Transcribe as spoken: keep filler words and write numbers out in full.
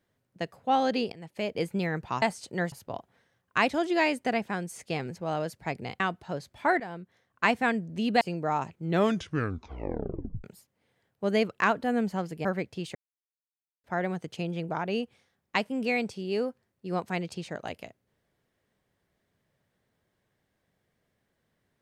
the quality and the fit is near impossible. Best nurseable. I told you guys that I found Skims while I was pregnant. Now, postpartum, I found the best bra known to be. Well, they've outdone themselves again. Perfect t-shirt. Postpartum with a changing body. I can guarantee you, you won't find a t-shirt like it.